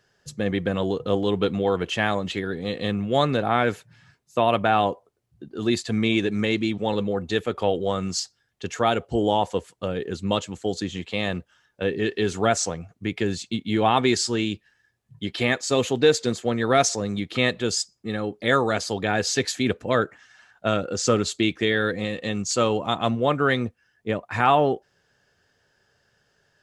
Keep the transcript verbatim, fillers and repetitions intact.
it's maybe been a, l- a little bit more of a challenge here. And, and one that I've thought about, at least to me, that may be one of the more difficult ones to try to pull off of uh, as much of a full season as you can uh, is wrestling, because you obviously, you can't social distance when you're wrestling. You can't just, you know, air wrestle guys six feet apart, uh, so to speak there. And, and so I'm wondering, you know, how